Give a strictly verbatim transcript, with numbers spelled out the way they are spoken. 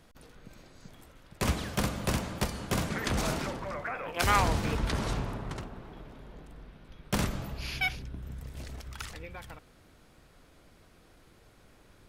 Ganado, tío. Aquí en